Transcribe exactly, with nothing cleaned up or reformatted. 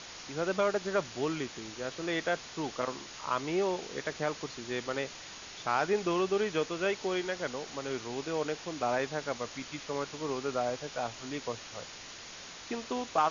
বিভাদের ব্যাপারটা যেটা বললি তুই যে আসলে এটা ট্রু, কারণ আমিও এটা খেয়াল করছি যে মানে সারাদিন দৌড়োদৌড়ি যত যাই করি না কেন, মানে ওই রোদে অনেকক্ষণ দাঁড়ায় থাকা বা পিটির সময়টুকু রোদে দাঁড়ায় থাকা আসলেই কষ্ট হয়। কিন্তু